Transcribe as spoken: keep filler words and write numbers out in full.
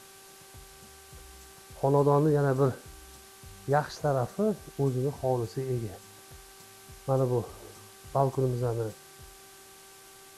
Xonadonning yana bir yaxshi tarafi o'zining hovlisiga ega. Mana bu balkonimizning